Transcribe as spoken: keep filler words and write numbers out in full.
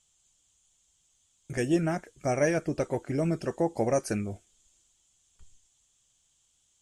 Gehienak garraiatutako kilometroko kobratzen du.